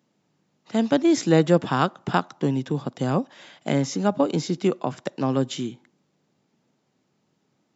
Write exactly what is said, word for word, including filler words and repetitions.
Tampines Leisure Park, Park twenty two Hotel, and Singapore Institute of Technology.